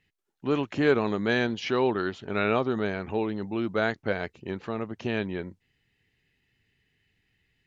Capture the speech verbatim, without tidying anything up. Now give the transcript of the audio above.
Little kid on a man's shoulders and another man holding a blue backpack in front of a canyon.